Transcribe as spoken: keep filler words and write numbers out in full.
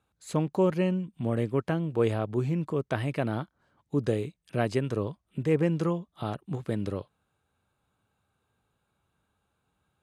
ᱥᱚᱝᱠᱚᱨ ᱨᱮᱱ ᱢᱚᱬᱮ ᱜᱚᱴᱟᱝ ᱵᱚᱭᱦᱟ ᱵᱩᱦᱤᱱ ᱠᱚ ᱛᱟᱦᱮᱸ ᱠᱟᱱᱟ ᱩᱫᱚᱭ, ᱨᱟᱡᱮᱱᱫᱨᱚ, ᱫᱮᱵᱮᱱᱫᱨᱚ ᱟᱨ ᱵᱷᱩᱯᱮᱱᱫᱨᱚ ᱾